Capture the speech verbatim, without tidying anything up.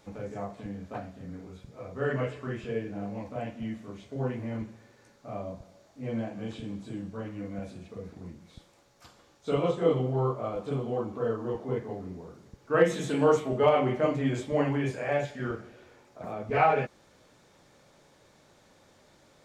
I take the opportunity to thank him. It was uh, very much appreciated, and I want to thank you for supporting him uh, in that mission to bring you a message both weeks. So let's go to the, word, uh, to the Lord in prayer real quick over the Word. Gracious and merciful God, we come to you this morning. We just ask your uh, guidance.